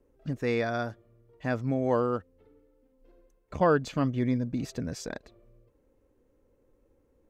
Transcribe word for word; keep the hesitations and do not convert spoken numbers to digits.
if they uh, have more cards from Beauty and the Beast in this set.